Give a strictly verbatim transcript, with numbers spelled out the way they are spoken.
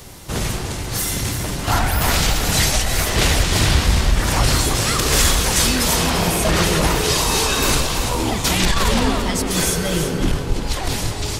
has been slain.